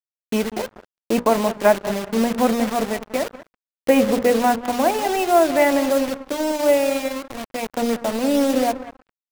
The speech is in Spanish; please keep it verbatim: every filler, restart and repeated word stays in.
y por mostrarte tu mejor, mejor versión. Facebook es más como, hey amigos, vean en dónde estuve, no sé, con mi familia.